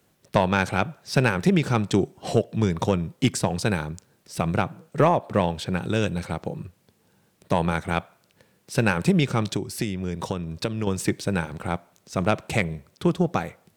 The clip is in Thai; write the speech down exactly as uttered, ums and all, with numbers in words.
ต่อมาครับสนามที่มีความจุ หกหมื่น คนอีกสองสนามสำหรับรอบรองชนะเลิศนะครับผมต่อมาครับสนามที่มีความจุ สี่หมื่น คนจำนวนสิบสนามครับสำหรับแข่งทั่วๆไป